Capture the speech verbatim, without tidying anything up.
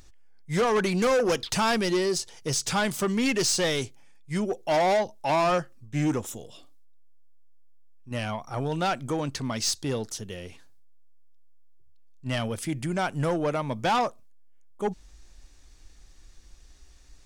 You already know what time it is. It's time for me to say, you all are beautiful. Now, I will not go into my spiel today. Now, if you do not know what I'm about, go